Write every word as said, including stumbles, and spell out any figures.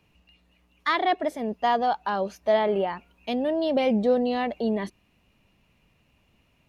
Ha representado a Australia en un nivel junior y nacional.